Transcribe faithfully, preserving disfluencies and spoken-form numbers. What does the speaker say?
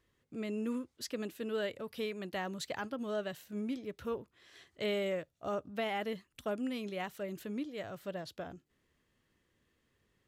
Men nu skal man finde ud af, okay, men der er måske andre måder at være familie på. Øh, og hvad er det, drømmen egentlig er for en familie og for deres børn?